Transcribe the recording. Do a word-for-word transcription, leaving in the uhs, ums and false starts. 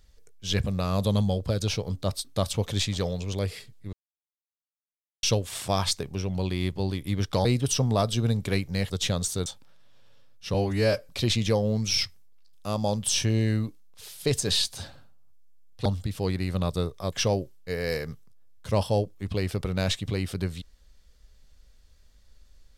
zipping around on a moped or something. That's that's what Chrissy Jones was like. He was so fast, it was unbelievable. He, he was gone with some lads who were in great nick. The chance to. So yeah, Chrissy Jones. I'm on to fittest. Before you even had a, a so um, Krocho, he played for Bruneski, played for the.